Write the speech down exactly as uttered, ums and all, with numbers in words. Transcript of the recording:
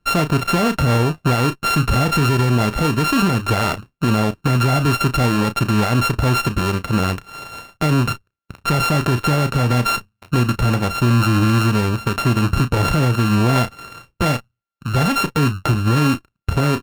So I could sell co, right? She patches it in like, hey, this is my job. You know, my job is to tell you what to do. I'm supposed to be in command. And that's like with Jericho, that's maybe kind of a flimsy reasoning for treating people however you want. But that's a great point